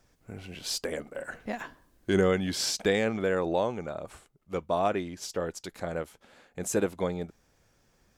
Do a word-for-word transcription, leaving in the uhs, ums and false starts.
And just stand there. Yeah. You know, and you stand there long enough, the body starts to kind of, instead of going into